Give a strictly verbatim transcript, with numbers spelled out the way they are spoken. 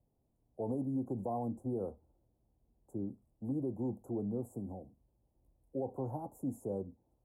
Or maybe you could volunteer to lead a group to a nursing home. Or perhaps, he said,